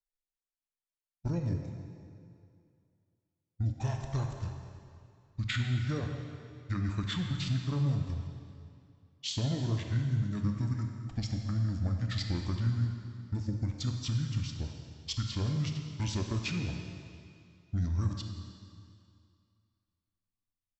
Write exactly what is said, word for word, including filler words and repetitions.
Робот? Ну как так-то? Почему я? Я не хочу быть некромантом. С самого рождения меня готовили к поступлению в магическую академию на факультет целительства. Специальность красота тела. Мне нравится.